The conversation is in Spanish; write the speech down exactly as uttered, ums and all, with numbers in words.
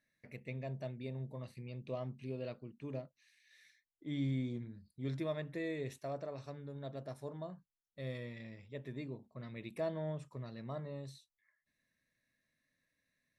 que tengan también un conocimiento amplio de la cultura. Y, y últimamente estaba trabajando en una plataforma, eh, ya te digo, con americanos, con alemanes.